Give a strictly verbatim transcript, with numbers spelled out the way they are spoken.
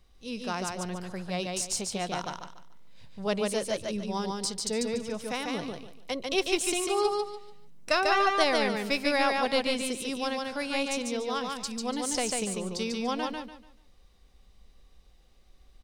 You guys want to create together. What is it that you want to do with your family? And if you're single, go out there and figure out what it is that you want to create in your life. Do you want to stay single? Do you want to